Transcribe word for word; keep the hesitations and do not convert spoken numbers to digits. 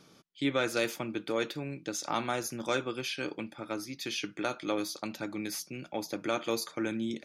Hierbei sei von Bedeutung, dass Ameisen räuberische und parasitische Blattlaus-Antagonisten aus der Blattlaus-Kolonie